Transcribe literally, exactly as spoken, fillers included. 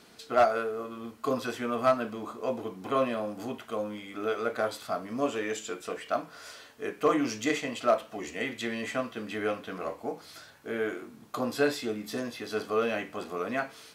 koncesjonowany był obrót bronią, wódką i le lekarstwami, może jeszcze coś tam, to już dziesięć lat później, w dziewięćdziesiątym dziewiątym roku, koncesje, licencje, zezwolenia i pozwolenia